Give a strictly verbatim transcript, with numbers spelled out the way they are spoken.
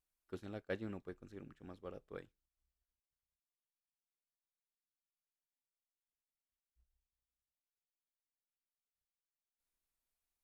pues en la calle uno puede conseguir mucho más barato ahí.